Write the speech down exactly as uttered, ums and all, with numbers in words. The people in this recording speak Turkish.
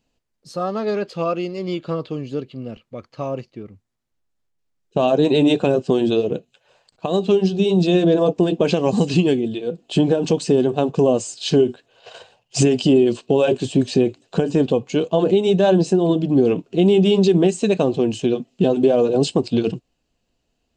Sana göre tarihin en iyi kanat oyuncuları kimler? Bak tarih diyorum. Tarihin en iyi kanat oyuncuları. Kanat oyuncu deyince benim aklıma ilk başta Ronaldinho geliyor. Çünkü hem çok severim hem klas, şık, zeki, futbol I Q'su yüksek, kaliteli topçu. Ama en iyi der misin onu bilmiyorum. En iyi deyince Messi de kanat oyuncusuydu. Yani bir aralar yanlış mı hatırlıyorum?